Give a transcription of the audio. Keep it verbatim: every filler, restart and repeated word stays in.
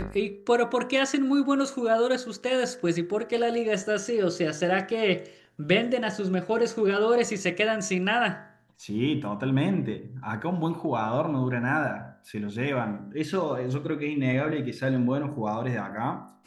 ¿Y pero por qué hacen muy buenos jugadores ustedes? Pues, ¿y por qué la liga está así? O sea, ¿será que venden a sus mejores jugadores y se quedan sin nada? Sí, totalmente. Acá un buen jugador no dura nada, se lo llevan. Eso eh, yo creo que es innegable que salen buenos jugadores de acá.